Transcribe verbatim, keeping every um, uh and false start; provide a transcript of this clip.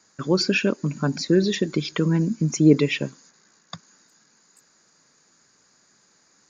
russische und französische Dichtungen ins Jiddische.